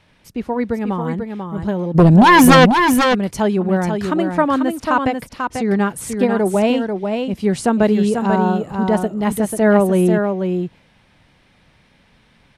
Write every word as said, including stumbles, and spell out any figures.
Before we bring them on, bring them on, we'll play a little bit of music. music. I'm going to tell you where I'm coming where from, I'm on, this from on this topic, so you're not scared, so you're not away. scared away. If you're somebody, if you're somebody uh, who doesn't necessarily, necessarily